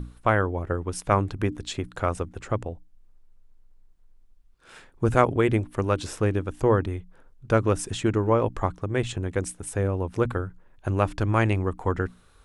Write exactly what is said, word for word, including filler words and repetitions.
firewater was found to be the chief cause of the trouble. Without waiting for legislative authority, Douglas issued a royal proclamation against the sale of liquor and left a mining recorder